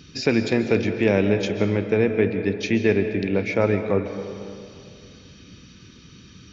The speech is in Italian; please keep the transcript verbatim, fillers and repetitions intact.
Questa licenza G P L ci permetterebbe di decidere di rilasciare i codici